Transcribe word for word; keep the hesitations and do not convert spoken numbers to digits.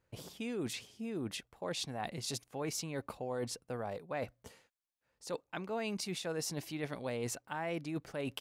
A huge, huge portion of that is just voicing your chords the right way. So I'm going to show this in a few different ways. I do play